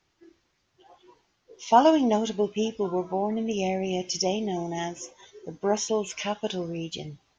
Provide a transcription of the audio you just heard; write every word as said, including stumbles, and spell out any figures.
Following notable people were born in the area today known as the Brussels Capital Region.